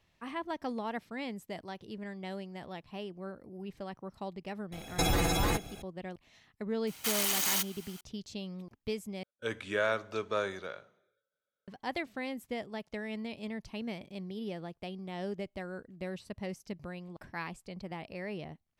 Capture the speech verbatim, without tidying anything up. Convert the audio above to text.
I have like a lot of friends that like even are knowing that like, hey, we're we feel like we're called to government. Or I have a lot of people that are, I really feel like I need to be teaching business. Other friends that like they're in the entertainment and media, like they know that they're they're supposed to bring Christ into that area